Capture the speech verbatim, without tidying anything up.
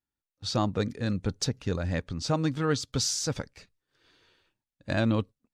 something in particular happens, something very specific. And